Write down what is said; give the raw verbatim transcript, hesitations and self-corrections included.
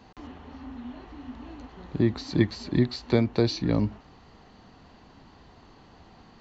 икс икс икс тентасьон